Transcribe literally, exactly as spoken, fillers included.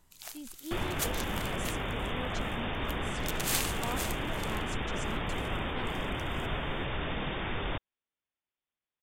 These evil visions refer to evil spirits, often in the past which is not too far away.